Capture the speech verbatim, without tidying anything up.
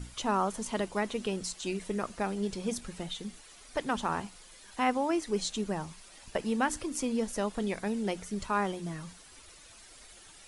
Charles has had a grudge against you for not going into his profession, but not I. I have always wished you well, but you must consider yourself on your own legs entirely now.